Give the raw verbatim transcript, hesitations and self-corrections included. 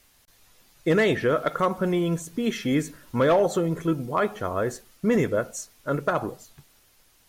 In Asia, accompanying species may also include white-eyes, minivets, and babblers.